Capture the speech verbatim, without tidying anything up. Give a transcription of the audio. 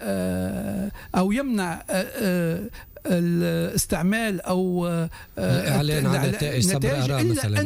أو يمنع الاستعمال أو الإعلان عن نتائج صبر آراء مثلا.